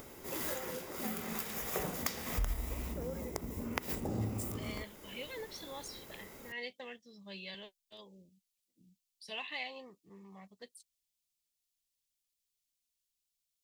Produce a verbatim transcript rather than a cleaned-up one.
آه، هيبقى نفس الوصف، احنا عيلتنا برضه صغيرة، وبصراحة يعني ما اعتقدش